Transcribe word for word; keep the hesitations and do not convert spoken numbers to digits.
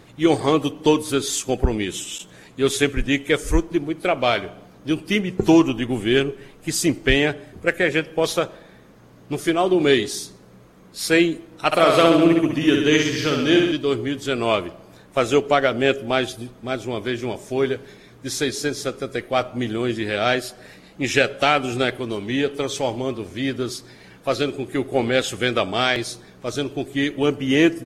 e honrando todos esses compromissos. E eu sempre digo que é fruto de muito trabalho, de um time todo de governo que se empenha para que a gente possa, no final do mês, sem atrasar um único dia, desde janeiro de dois mil e dezenove, fazer o pagamento, mais, mais uma vez, de uma folha de seiscentos e setenta e quatro milhões de reais, injetados na economia, transformando vidas, fazendo com que o comércio venda mais, fazendo com que o ambiente